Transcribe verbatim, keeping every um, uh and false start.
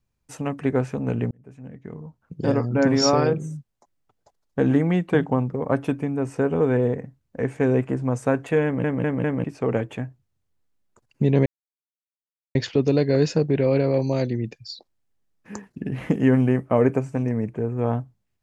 Es una aplicación del límite, si no me equivoco. Ya, Claro, la derivada entonces, es el límite cuando h tiende a cero de f de x más h m, m, m, m x sobre h. mira, me explotó la cabeza, pero ahora vamos a límites. Y, y un lim- ahorita está en límites, va.